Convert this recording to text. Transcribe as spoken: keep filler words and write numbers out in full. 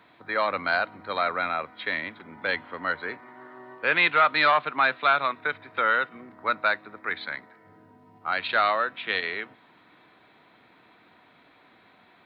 at the automat until I ran out of change and begged for mercy. Then he dropped me off at my flat on fifty-third and went back to the precinct. I showered, shaved,